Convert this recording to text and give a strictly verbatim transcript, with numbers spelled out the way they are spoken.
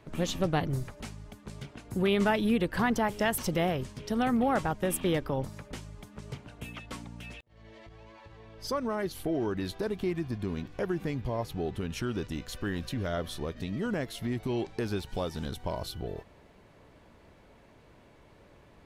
push of a button. We invite you to contact us today to learn more about this vehicle. Sunrise Ford is dedicated to doing everything possible to ensure that the experience you have selecting your next vehicle is as pleasant as possible.